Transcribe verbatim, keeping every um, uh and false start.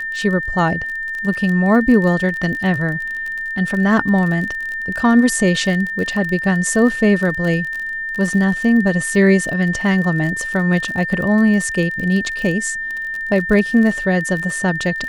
she replied, looking more bewildered than ever, and from that moment, the conversation, which had begun so favorably, was nothing but a series of entanglements from which I could only escape in each case by breaking the threads of the subject